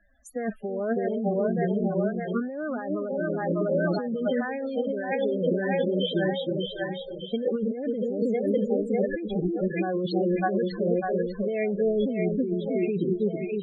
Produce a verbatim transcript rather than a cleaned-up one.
Therefore, therefore, therefore, on their arrival at the arrival of the entirely and it was their business and the business of preaching, I wish they were they are going to